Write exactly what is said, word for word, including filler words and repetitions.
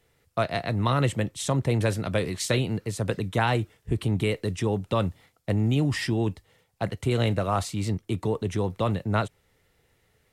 uh, and management sometimes isn't about exciting, it's about the guy who can get the job done. And Neil showed at the tail end of last season he got the job done, and that's